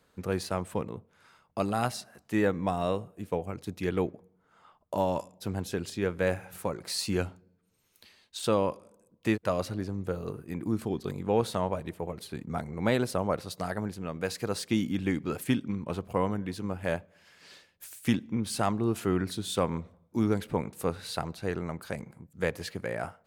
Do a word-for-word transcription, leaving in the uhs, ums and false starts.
ændre i samfundet. Og Lars, det er meget i forhold til dialog, og som han selv siger, hvad folk siger. Så det, der også har ligesom været en udfordring i vores samarbejde i forhold til mange normale samarbejder, så snakker man ligesom om, hvad skal der ske i løbet af filmen, og så prøver man ligesom at have filmens samlede følelse som udgangspunkt for samtalen omkring, hvad det skal være.